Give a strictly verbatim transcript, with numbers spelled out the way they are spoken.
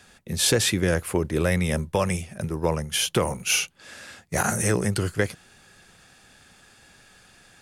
in sessiewerk voor Delaney and Bonnie en de Rolling Stones. Ja, heel indrukwekkend.